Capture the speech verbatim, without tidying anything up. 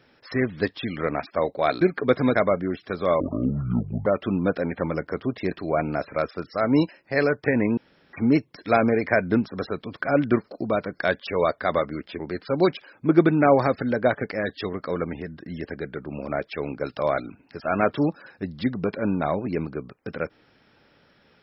ሴቭ ዘ ቺልድረን አስታውቋል። ድርቅ በተመካባቢዎች ተዘዋውሮ የጉዳቱን መጠን የተመለከቱት የቱ ዋና ስራ አስፈጻሚ ሄለር ቴኒንግ ስሚት ለአሜሪካ ድምጽ በሰጡት ቃል ድርቁ ባጠቃቸው አካባቢዎች ቤተሰቦች ምግብና ውሃ ፍለጋ ከቀያቸው ርቀው ለመሄድ እየተገደዱ መሆናቸውን ገልጠዋል። ሕፃናቱ እጅግ በጠናው የምግብ እጥረት